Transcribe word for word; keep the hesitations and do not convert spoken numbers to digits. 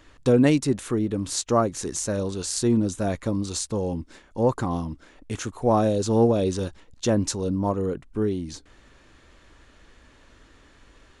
Donated freedom strikes its sails as soon as there comes a storm or calm. It requires always a gentle and moderate breeze.